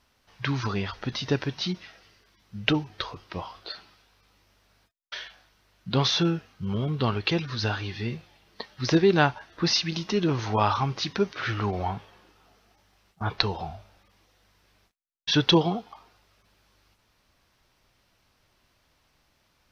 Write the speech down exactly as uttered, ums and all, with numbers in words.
d'ouvrir petit à petit d'autres portes. Dans ce monde dans lequel vous arrivez, vous avez la possibilité de voir un petit peu plus loin un torrent. Ce torrent